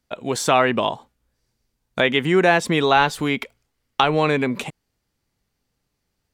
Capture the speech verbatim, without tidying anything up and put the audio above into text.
was Sarri Ball. Like, if you had asked me last week, I wanted him